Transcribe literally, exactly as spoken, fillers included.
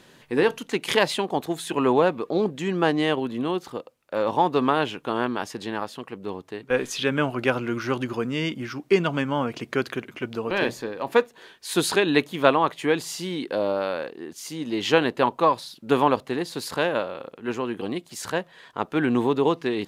Et d'ailleurs, toutes les créations qu'on trouve sur le web ont, d'une manière ou d'une autre, euh, rend hommage quand même à cette génération Club Dorothée. Bah, si jamais on regarde le joueur du grenier, il joue énormément avec les codes Club Dorothée. Ouais, en fait, ce serait l'équivalent actuel si, euh, si les jeunes étaient encore devant leur télé, ce serait euh, le joueur du grenier qui serait un peu le nouveau Dorothée.